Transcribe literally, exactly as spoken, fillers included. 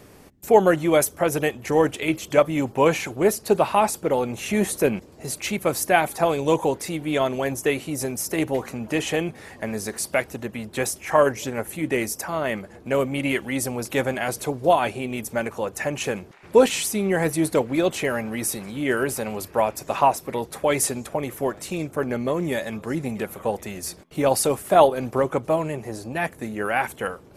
Former U S President George H W Bush whisked to the hospital in Houston. His chief of staff telling local T V on Wednesday he's in stable condition and is expected to be discharged in a few days' time. No immediate reason was given as to why he needs medical attention. Bush Senior has used a wheelchair in recent years and was brought to the hospital twice in twenty fourteen for pneumonia and breathing difficulties. He also fell and broke a bone in his neck the year after.